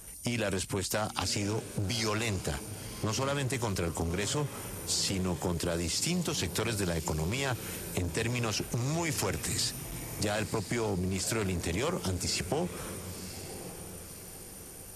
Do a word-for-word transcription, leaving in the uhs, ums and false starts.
y la respuesta ha sido violenta, no solamente contra el Congreso, sino contra distintos sectores de la economía en términos muy fuertes. Ya el propio ministro del Interior anticipó